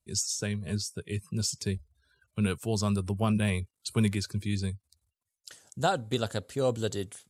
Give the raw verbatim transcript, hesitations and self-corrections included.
is the same as the ethnicity. When it falls under the one name, it's when it gets confusing. That would be like a pure-blooded